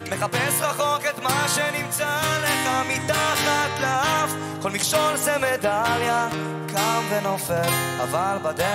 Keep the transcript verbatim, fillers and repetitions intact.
מחפש רחוק את מה שנמצא לך מתחת לאף, כל מכשול זה מדליה, קם ונופל, אבל בדרך